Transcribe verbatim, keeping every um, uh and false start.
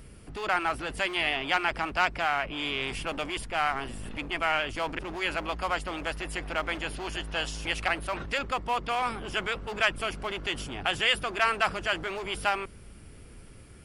Która na zlecenie Jana Kantaka i środowiska Zbigniewa Ziobry próbuje zablokować tą inwestycję, która będzie służyć też mieszkańcom tylko po to, żeby ugrać coś politycznie. A że jest to granda, chociażby mówi sam